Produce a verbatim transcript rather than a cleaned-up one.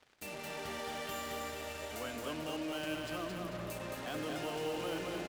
When the momentum and the moment